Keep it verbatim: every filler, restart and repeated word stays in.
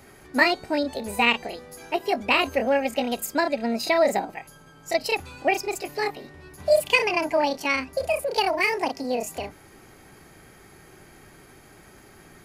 My point exactly. I feel bad for whoever's gonna get smothered when the show is over. So Chip, where's Mister Fluffy? He's coming, Uncle H R. He doesn't get around like he used to.